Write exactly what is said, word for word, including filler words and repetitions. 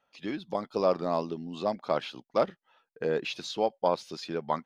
döviz bankalardan aldığımız zam karşılıklar e, işte swap vasıtasıyla bank